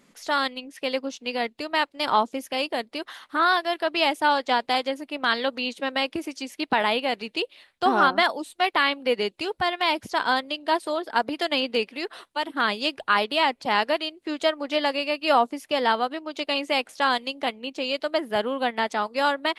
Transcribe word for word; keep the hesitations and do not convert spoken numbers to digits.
Extra earnings के लिए कुछ नहीं करती हूँ, मैं अपने ऑफिस का ही करती हूँ। हाँ, अगर कभी ऐसा हो जाता है जैसे कि मान लो बीच में मैं किसी चीज की पढ़ाई कर रही थी, तो हाँ हाँ। मैं उसमें टाइम दे देती हूँ, पर मैं एक्स्ट्रा अर्निंग का सोर्स अभी तो नहीं देख रही हूँ। पर हाँ, ये आइडिया अच्छा है, अगर इन फ्यूचर मुझे लगेगा कि ऑफिस के अलावा भी मुझे कहीं से एक्स्ट्रा अर्निंग करनी चाहिए तो मैं जरूर करना चाहूंगी। और मैं